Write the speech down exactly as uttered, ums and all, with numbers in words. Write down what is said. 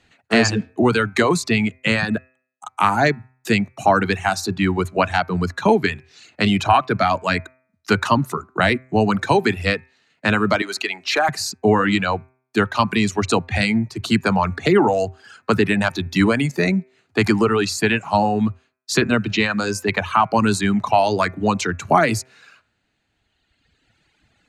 and or they're ghosting. And I think part of it has to do with what happened with COVID. And you talked about like the comfort, right? Well, when COVID hit and everybody was getting checks, or, you know, their companies were still paying to keep them on payroll, but they didn't have to do anything. They could literally sit at home, sit in their pajamas. They could hop on a Zoom call like once or twice.